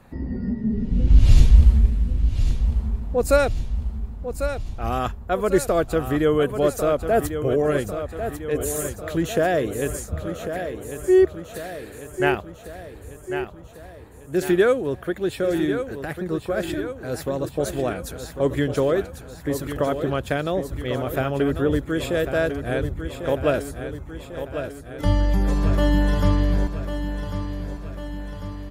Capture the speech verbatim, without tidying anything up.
What's up? What's up? Ah, everybody What's starts a video with what's up. That's boring. That's it's cliche. It's cliche. It's cliche. Now, now, this video will quickly show you a technical question as well as possible answers. Hope you enjoyed. Please subscribe to my channel. Me and my family would really appreciate that. And God bless. God bless.